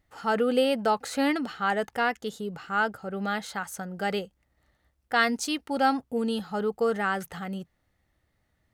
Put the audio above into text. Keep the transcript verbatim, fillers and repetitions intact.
हरूले दक्षिण भारतका केही भागहरूमा शासन गरे, काञ्चीपुरम उनीहरूको राजधानी।